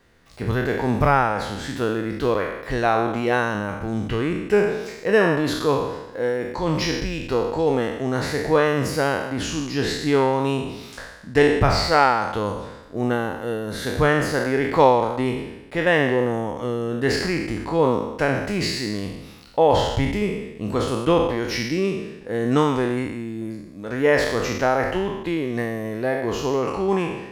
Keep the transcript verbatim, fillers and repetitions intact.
che potete comprare sul sito dell'editore claudiana punto it, ed è un disco eh, concepito come una sequenza di suggestioni del passato, una eh, sequenza di ricordi che vengono eh, descritti con tantissimi ospiti. In questo doppio C D eh, non ve li riesco a citare tutti, ne leggo solo alcuni.